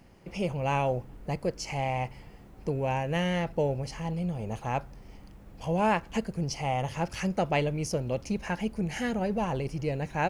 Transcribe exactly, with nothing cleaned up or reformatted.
เพจของเราและกดแชร์ตัวหน้าโปรโมชั่นให้หน่อยนะครับเพราะว่าถ้าเกิดคุณแชร์นะครับครั้งต่อไปเรามีส่วนลดที่พักให้คุณห้าร้อยบาทเลยทีเดียวนะครับ